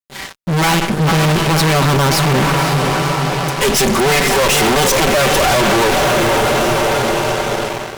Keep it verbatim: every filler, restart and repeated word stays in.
like the Israel-Hamas war? It's a great question. Let's get back to Al Gore.